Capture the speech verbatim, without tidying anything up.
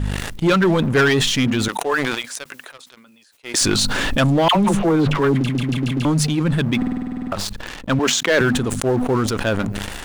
He underwent various changes according to the accepted custom in these cases, and long before the story began, bones even had been dust and were scattered to the four quarters of heaven.